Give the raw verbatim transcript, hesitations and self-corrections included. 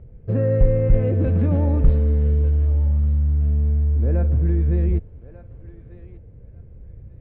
C'est de doute, mais la plus vérité.